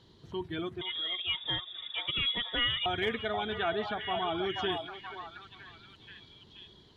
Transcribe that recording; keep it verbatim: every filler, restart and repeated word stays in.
અશોક ગેહલોતે રેડ કરવાને જે આદેશ આપવામાં આવ્યો છે